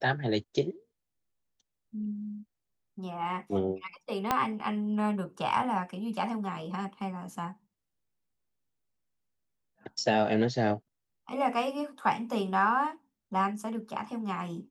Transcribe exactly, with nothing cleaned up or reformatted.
tám hay là chín. Ừm. Dạ, Ừm. là cái tiền đó anh anh, ơ, được trả là, kiểu như, trả theo ngày hả hay là sao? Sao? Em nói sao? Ý là cái cái khoản tiền đó á là anh sẽ được trả theo ngày.